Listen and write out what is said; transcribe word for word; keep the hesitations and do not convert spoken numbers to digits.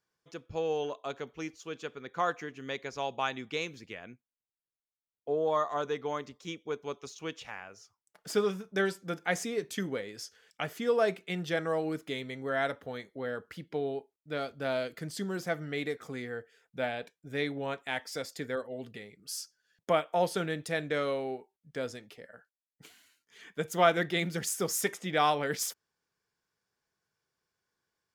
to pull a complete switch up in the cartridge and make us all buy new games again? Or are they going to keep with what the Switch has? So there's the, I see it two ways. I feel like in general with gaming, we're at a point where people, the, the consumers have made it clear that they want access to their old games, but also Nintendo doesn't care. That's why their games are still sixty dollars.